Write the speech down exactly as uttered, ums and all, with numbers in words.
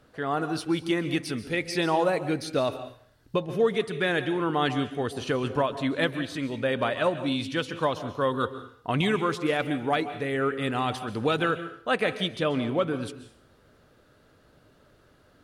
Carolina this weekend, get some picks in, all that good stuff. But before we get to Ben, I do want to remind you, of course, the show is brought to you every single day by L B's just across from Kroger on University Avenue right there in Oxford. The weather, like I keep telling you, the weather this